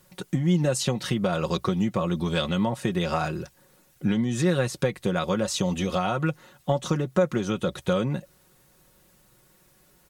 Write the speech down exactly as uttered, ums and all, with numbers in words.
huit nations tribales reconnues par le gouvernement fédéral. Le musée respecte la relation durable entre les peuples autochtones